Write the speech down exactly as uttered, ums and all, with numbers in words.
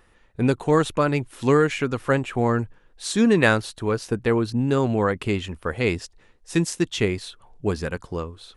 and the corresponding flourish of the French horn soon announced to us that there was no more occasion for haste, since the chase was at a close.